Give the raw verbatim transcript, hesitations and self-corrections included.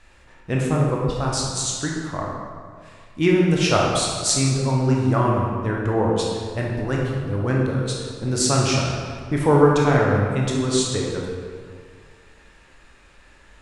in front of a placid streetcar. Even the shops seemed only yawning their doors and blinking their windows in the sunshine before retiring into a state of